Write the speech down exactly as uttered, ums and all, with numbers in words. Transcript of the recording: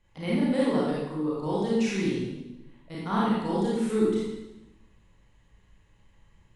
And in the middle of it grew a golden tree, and on it golden fruit.